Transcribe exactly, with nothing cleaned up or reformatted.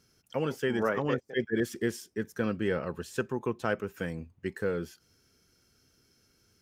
I want to say this. Right. I want to say that it's it's it's going to be a, a reciprocal type of thing because